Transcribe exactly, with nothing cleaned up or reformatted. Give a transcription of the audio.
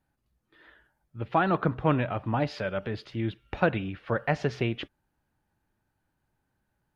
The final component of my setup is to use PuTTY for S S H